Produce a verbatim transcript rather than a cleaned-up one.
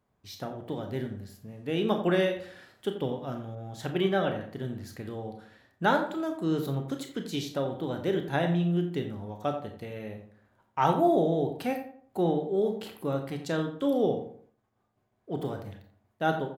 した音が出るんですね。で、今これちょっとあの喋りながらやってるんですけど、なんとなくそのプチプチした音が出るタイミングっていうのが分かってて、顎を結構大きく開けちゃうと音が出る。であと